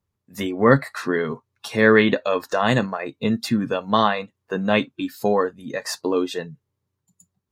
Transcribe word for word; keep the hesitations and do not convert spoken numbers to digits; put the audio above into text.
The work crew carried of dynamite into the mine the night before the explosion.